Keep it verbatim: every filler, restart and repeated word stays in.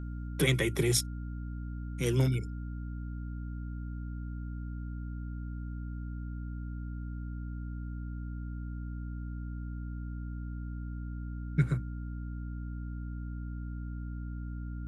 treinta y tres, el número.